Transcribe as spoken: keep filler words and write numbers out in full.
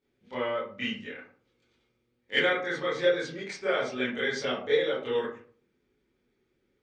Villa. En artes marciales mixtas, la empresa Bellator